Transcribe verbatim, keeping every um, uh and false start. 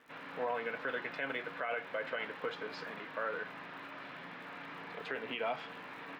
we're only going to further contaminate the product by trying to push this any farther. So I'll turn the heat off.